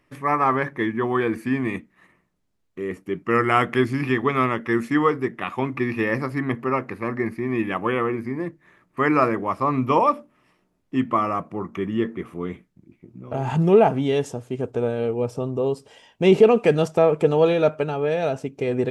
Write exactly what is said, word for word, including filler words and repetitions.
es rara vez que yo voy al cine. Este, pero la que sí dije, bueno, la que sí voy de cajón, que dije, esa sí me espero a que salga en cine y la voy a ver en cine, fue la de Guasón dos y para la porquería que fue. Dije, no. Ah, no la vi esa, fíjate, la de Guasón dos. Me dijeron que no estaba, que no valía la pena ver, así que